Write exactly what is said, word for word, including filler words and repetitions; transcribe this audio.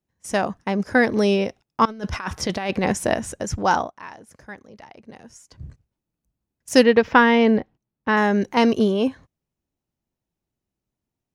So I'm currently on the path to diagnosis as well as currently diagnosed. So to define um, M E,